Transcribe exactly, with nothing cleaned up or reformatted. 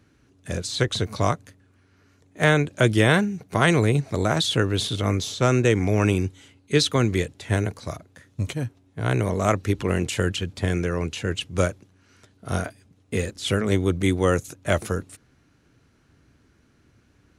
at six o'clock. And again, finally, the last service is on Sunday morning. It's going to be at ten o'clock. Okay. I know a lot of people are in church, attend their own church, but uh, it certainly would be worth effort.